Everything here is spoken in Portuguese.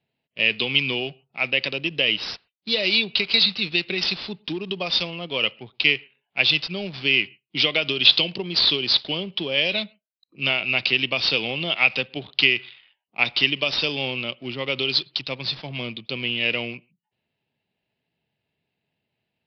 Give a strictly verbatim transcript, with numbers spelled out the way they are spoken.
é, dominou a década de dez. E aí, o que, que a gente vê para esse futuro do Barcelona agora? Porque a gente não vê os jogadores tão promissores quanto era na, naquele Barcelona, até porque aquele Barcelona, os jogadores que estavam se formando também eram